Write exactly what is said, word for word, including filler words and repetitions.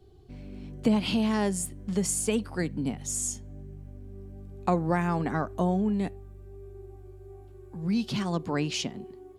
that has the sacredness around our own recalibration